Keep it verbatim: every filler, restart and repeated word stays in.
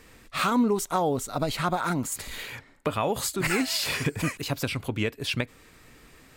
harmlos aus, aber ich habe Angst. Brauchst du nicht. Ich habe es ja schon probiert. Es schmeckt